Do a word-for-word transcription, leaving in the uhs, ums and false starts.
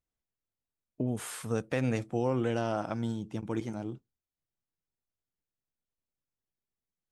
Uf, depende. ¿Puedo volver a, a mi tiempo original?